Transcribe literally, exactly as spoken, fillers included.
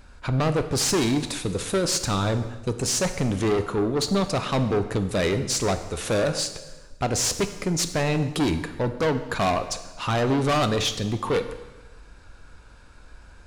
Her mother perceived for the first time that the second vehicle was not a humble conveyance like the first, but a spick-and-span gig or dog-cart, highly varnished and equipped.